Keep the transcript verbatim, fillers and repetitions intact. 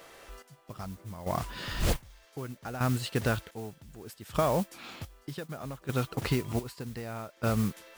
Brandmauer. Und alle haben sich gedacht, oh, wo ist die Frau? Ich habe mir auch noch gedacht, okay, wo ist denn der ähm,